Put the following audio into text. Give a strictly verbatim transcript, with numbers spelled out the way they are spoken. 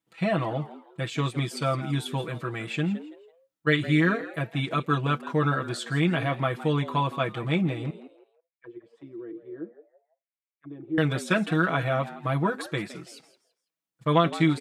panel that shows me some useful information. Right here at the upper left corner of the screen, I have my fully qualified domain name, as you can see right here. And then here in the center, I have my workspaces. If I want to